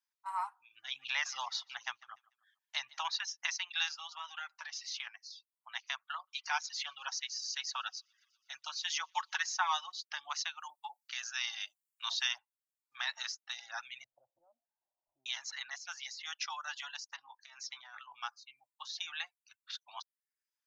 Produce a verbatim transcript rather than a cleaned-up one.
Ajá. Inglés dos, un ejemplo. Entonces, ese inglés dos va a durar tres sesiones, un ejemplo, y cada sesión dura seis, seis horas. Entonces, yo por tres sábados tengo ese grupo que es de, no sé, me, este, administración, y en, en esas dieciocho horas yo les tengo que enseñar lo máximo posible, que pues como